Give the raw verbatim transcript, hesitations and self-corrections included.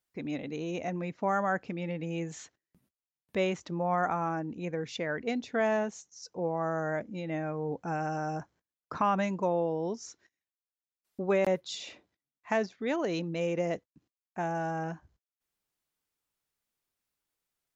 community, and we form our communities based more on either shared interests or, you know, uh, common goals, which has really made it uh,